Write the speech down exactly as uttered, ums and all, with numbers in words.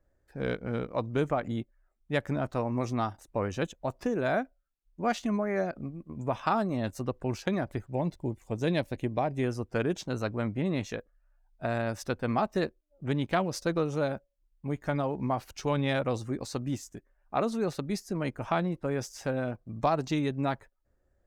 odbywa i jak na to można spojrzeć, o tyle właśnie moje wahanie co do poruszenia tych wątków, wchodzenia w takie bardziej ezoteryczne zagłębienie się w te tematy wynikało z tego, że mój kanał ma w członie rozwój osobisty. A rozwój osobisty, moi kochani, to jest bardziej jednak